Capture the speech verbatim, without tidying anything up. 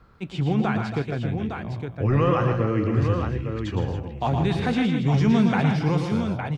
기본도 안 지켰다는 기본도 안 지켰다. 얼마나 많을까요? 이런 메시지 많을까요? 그렇죠. 아 근데 사실 요즘은 많이 줄었어요. 많이